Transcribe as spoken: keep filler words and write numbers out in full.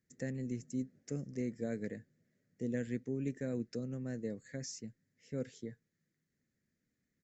Está en el distrito de Gagra, de la República Autónoma de Abjasia, Georgia.